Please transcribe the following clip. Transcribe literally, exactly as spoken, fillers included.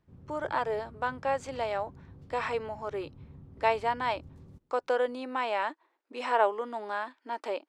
पुर आरो बांका जिल्लायाव गाहाय महरै गायजानाय कतरनी माइआ बिहारआवल' नङा नाथाय